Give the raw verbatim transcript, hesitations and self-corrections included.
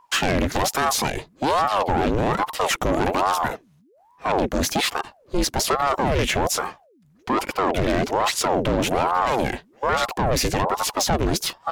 Манифестации есть раннюю аптечку организма. Они пластичны и способны увеличиваться. Тот, кто уделяет мышцам должное внимание, может повысить работоспособность,